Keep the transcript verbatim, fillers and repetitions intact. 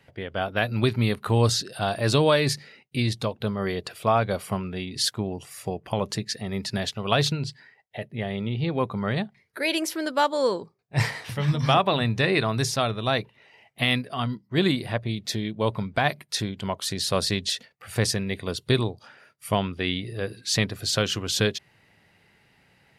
Happy about that. And with me, of course, uh, as always, is Doctor Maria Taflaga from the School for Politics and International Relations at the A N U here. Welcome, Maria. Greetings from the bubble. From the bubble, indeed, on this side of the lake. And I'm really happy to welcome back to Democracy's Sausage Professor Nicholas Biddle from the uh, Centre for Social Research.